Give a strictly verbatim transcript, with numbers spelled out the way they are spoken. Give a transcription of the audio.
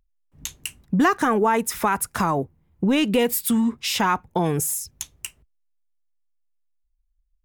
Black and white fat cow wey get two sharp horns.